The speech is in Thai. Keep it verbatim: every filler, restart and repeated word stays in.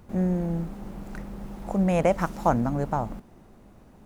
อืมคุณเมย์ได้พักผ่อนบ้างหรือเปล่า